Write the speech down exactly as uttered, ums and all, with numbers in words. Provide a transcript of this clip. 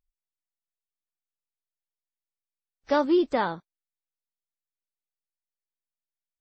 Kavita.